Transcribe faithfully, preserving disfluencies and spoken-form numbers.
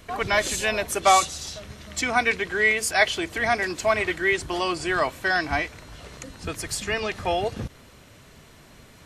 Liquid nitrogen, it's about two hundred degrees, actually three hundred twenty degrees below zero Fahrenheit, so it's extremely cold.